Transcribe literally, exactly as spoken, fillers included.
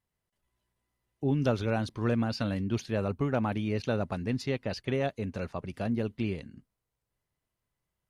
Un dels grans problemes en la indústria del programari és la dependència que es crea entre el fabricant i el client.